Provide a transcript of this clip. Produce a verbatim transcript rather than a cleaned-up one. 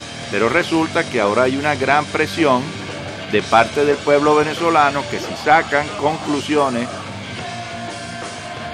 Pero resulta que ahora hay una gran presión de parte del pueblo venezolano que si sacan conclusiones